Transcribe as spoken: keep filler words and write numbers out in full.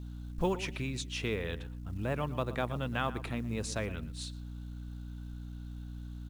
Portuguese cheered, and led on by the governor now became the assailants.